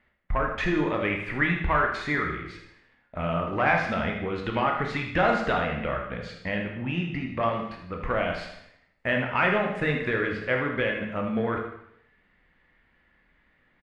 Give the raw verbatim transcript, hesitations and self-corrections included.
part two of a three-part series. Uh, last night was Democracy Does Die in Darkness, and we debunked the press. And I don't think there has ever been a more